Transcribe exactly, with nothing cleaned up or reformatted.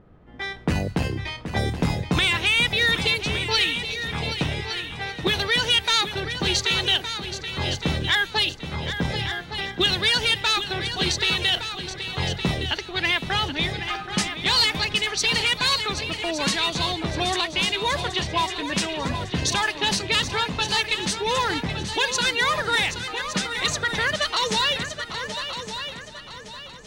May I have your attention, please? Will the real head ball coach please stand up? I repeat, will the real head ball coach please stand up? I think we're going to have a problem here. Y'all act like you never seen a head ball coach before. Y'all's on the floor like Danny Warford just walked in the door. Started cussing, got drunk, but naked and sworn. What's on your autograph? It's the return of the oh wait.